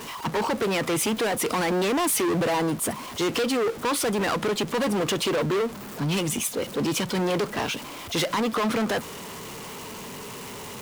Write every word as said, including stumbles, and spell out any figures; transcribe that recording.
a pochopenia tej situácie, ona nemá silu brániť sa. Že keď ju posadíme oproti, povedz mu, čo ti robil, to neexistuje. To dieťa to nedokáže. Čiže ani konfrontácia